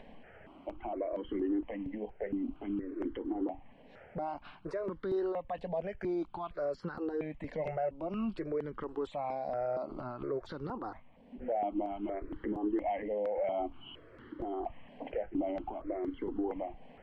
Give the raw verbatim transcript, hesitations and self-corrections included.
ថាបើអូស្ត្រាលីពេញយុះពេញពេញបន្ទុកមកបាទអញ្ចឹងទៅពេលបច្ចុប្បន្ននេះគឺគាត់ស្នាក់នៅទីក្រុង Melbourne ជាមួយនឹងក្រុមគ្រួសារលោកសិនណាបាទបាទបាទបាទខ្ញុំយើងអាចរកអឺផ្ទះសម្រាប់គាត់បានស្រួលបួនបាទ